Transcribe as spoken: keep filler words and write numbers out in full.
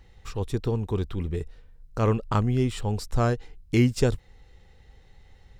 সচেতন করে তুলবে, কারণ আমি এই সংস্থায় এইচআর